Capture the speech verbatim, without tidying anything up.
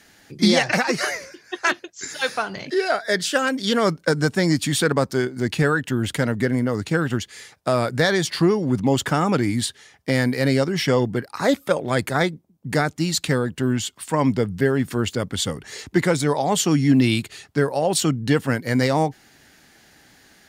Yeah. yeah. It's so funny. Yeah. And Sean, you know, the thing that you said about the, the characters, kind of getting to know the characters, uh, that is true with most comedies and any other show. But I felt like I got these characters from the very first episode because they're all so unique. They're all so different, and they all